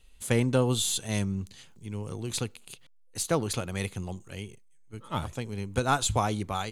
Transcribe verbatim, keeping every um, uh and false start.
fenders. Um, you know, it looks like it still looks like an American lump, right? Aye. I think we do, but that's why you buy